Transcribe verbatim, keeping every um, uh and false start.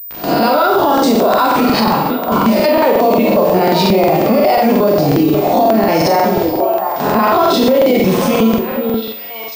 Na one country for Africa, the Federal Republic of Nigeria, wey everybody dey call Naija, na country wey dey between